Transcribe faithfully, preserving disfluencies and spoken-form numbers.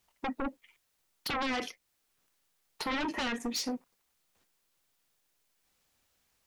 Kemal. Kemal tarzı bir şey.